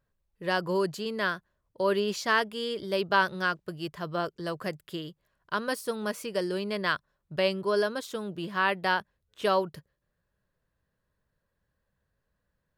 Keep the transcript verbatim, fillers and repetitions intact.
ꯔꯥꯘꯣꯖꯤꯅ ꯑꯣꯔꯤꯁꯥꯒꯤ ꯂꯩꯕꯥꯛ ꯉꯥꯛꯄꯒꯤ ꯊꯕꯛ ꯂꯧꯈꯠꯈꯤ ꯑꯃꯁꯨꯡ ꯃꯁꯤꯒ ꯂꯣꯏꯅꯅ ꯕꯦꯡꯒꯣꯜ ꯑꯃꯁꯨꯡ ꯕꯤꯍꯥꯔꯗ ꯆꯧꯊ